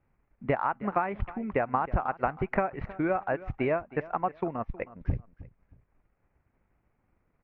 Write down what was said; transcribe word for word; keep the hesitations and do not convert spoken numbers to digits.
Der Artenreichtum der Mata atlantica ist höher als der des Amazonasbeckens.